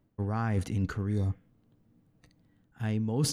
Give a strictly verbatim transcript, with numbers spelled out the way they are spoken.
arrived in Korea. I most